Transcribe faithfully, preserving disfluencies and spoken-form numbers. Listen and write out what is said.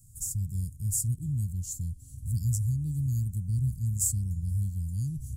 صد اسرائیل نوشته و از حمله مرگبار انصارالله یمن